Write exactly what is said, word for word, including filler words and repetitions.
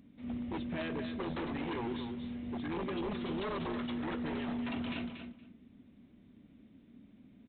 This pad is still good to use. So you're going to get at least a little bit working out.